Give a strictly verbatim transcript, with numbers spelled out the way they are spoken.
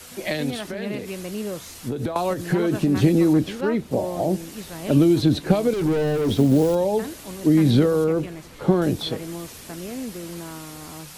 and spending. The dollar could continue its free fall and lose its coveted role as a world reserve currency.